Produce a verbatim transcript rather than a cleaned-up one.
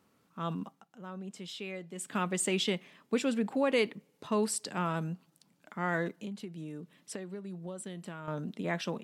um, allow me to share this conversation, which was recorded post um, our interview. So it really wasn't um, the actual